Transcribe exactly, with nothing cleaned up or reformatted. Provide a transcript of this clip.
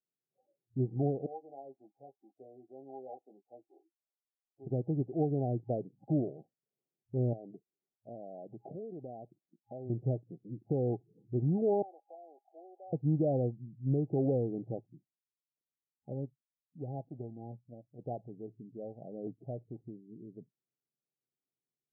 is more organized in Texas than anywhere else in the country. Because I think it's organized by the schools. And uh, the quarterbacks are in Texas. And so if you want to find a quarterback, you got to make a way in Texas. I think you have to go national at that position, Joe. I know Texas is, is a